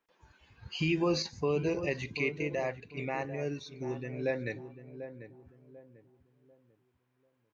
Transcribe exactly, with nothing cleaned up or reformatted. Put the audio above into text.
He was further educated at Emmanuel School in London.